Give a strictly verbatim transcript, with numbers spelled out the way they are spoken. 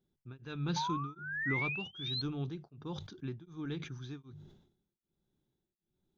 Madame Massonneau, le rapport que j'ai demandé comporte les deux volets que vous évoquez.